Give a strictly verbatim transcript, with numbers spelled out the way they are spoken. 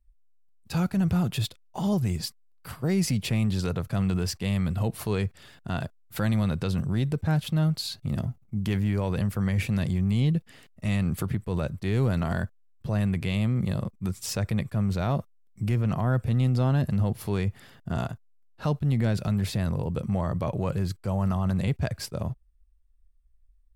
talking about just all these crazy changes that have come to this game, and hopefully uh, for anyone that doesn't read the patch notes, you know, give you all the information that you need. And for people that do and are playing the game, you know, the second it comes out, giving our opinions on it, and hopefully uh, helping you guys understand a little bit more about what is going on in Apex, though.